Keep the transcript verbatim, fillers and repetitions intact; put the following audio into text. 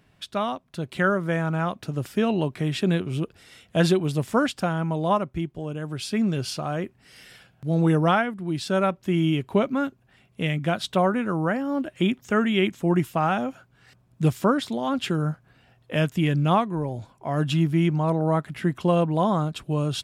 stop to caravan out to the field location. It was, as it was the first time a lot of people had ever seen this site. When we arrived, we set up the equipment and got started around eight thirty, eight forty-five. The first launcher at the inaugural R G V Model Rocketry Club launch was